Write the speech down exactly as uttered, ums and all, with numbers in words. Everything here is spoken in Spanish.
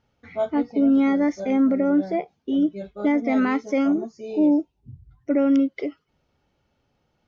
acuñadas en bronce y las demás en cuproníquel.